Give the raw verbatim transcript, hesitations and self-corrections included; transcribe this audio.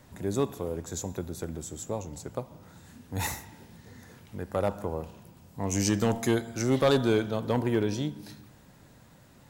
que les autres, à l'exception peut-être de celle de ce soir, je ne sais pas. Mais on n'est pas là pour en juger. Donc, je vais vous parler d'embryologie.